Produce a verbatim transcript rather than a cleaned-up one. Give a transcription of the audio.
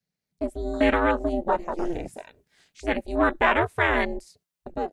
is literally what Heather May said. She said, if you want better friends, but